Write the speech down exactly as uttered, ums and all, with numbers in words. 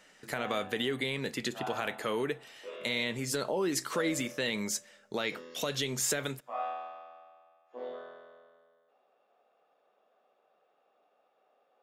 kind of a video game that teaches people how to code. And he's done all these crazy things, like pledging seventh.